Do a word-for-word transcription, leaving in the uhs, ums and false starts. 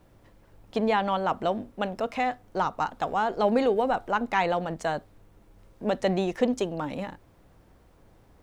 กินยานอนหลับแล้วมันก็แค่หลับอะแต่ว่าเราไม่รู้ว่าแบบร่างกายเรามันจะมันจะดีขึ้นจริงไหมอะ